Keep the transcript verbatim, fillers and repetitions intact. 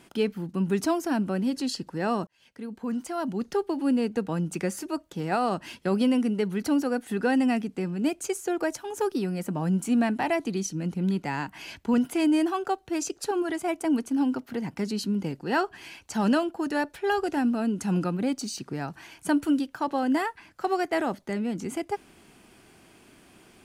앞에 부분 물 청소 한번 해주시고요. 그리고 본체와 모터 부분에도 먼지가 수북해요. 여기는 근데 물 청소가 불가능하기 때문에 칫솔과 청소기 이용해서 먼지만 빨아들이시면 됩니다. 본체는 헝겊에 식초물을 살짝 묻힌 헝겊으로 닦아주시면 되고요. 전원 코드와 플러그도 한번 점검을 해주시고요. 선풍기 커버나 커버가 따로 없다면 이제 세탁